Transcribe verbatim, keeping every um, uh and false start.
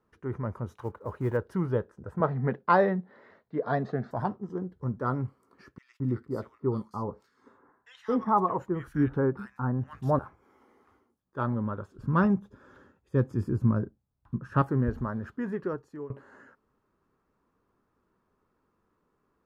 durch mein Konstrukt auch hier dazusetzen. Das mache ich mit allen, die einzeln vorhanden sind, und dann spiele ich die Aktion aus. Ich habe auf dem Spielfeld ein Monster. Sagen wir mal, das ist meins. Ich setze es jetzt mal, schaffe mir jetzt mal eine Spielsituation.